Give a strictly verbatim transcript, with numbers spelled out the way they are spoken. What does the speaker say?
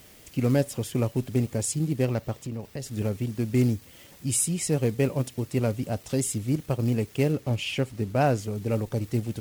kilomètres sur la route Beni-Kassindi vers la partie nord-est de la ville de Beni. Ici, ces rebelles ont ôté la vie à treize civils, parmi lesquels un chef de base de la localité